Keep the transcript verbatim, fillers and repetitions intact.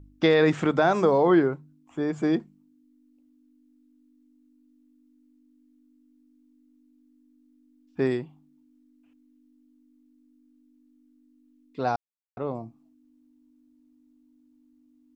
Que disfrutando, obvio. Sí, sí. Sí, claro.